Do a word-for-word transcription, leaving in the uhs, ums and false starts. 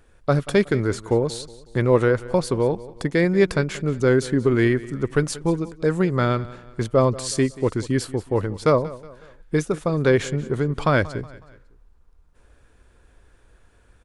I have taken this course in order, if possible, to gain the attention of those who believe that the principle that every man is bound to seek what is useful for himself is the foundation of impiety.